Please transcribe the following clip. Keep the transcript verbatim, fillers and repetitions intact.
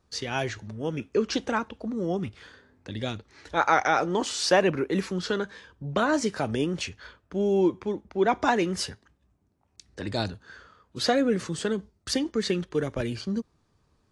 você age como um homem, eu te trato como um homem, tá ligado? A, a, a, nosso cérebro, ele funciona basicamente por, por, por aparência, tá ligado? O cérebro, ele funciona cem por cento por aparência. Então,